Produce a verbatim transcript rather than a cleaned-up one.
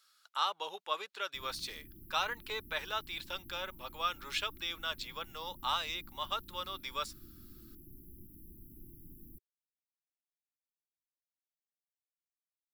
આ બહુ પવિત્ર દિવસ છે કારણ કે પહેલા તીર્થંકર ભગવાન ઋષભદેવના જીવનનો આ એક મહત્વનો દિવસ